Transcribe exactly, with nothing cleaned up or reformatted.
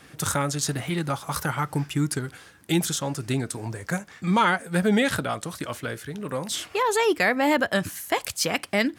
te gaan, zit ze de hele dag achter haar computer interessante dingen te ontdekken. Maar we hebben meer gedaan, toch, die aflevering, Laurence? Ja, zeker. We hebben een factcheck en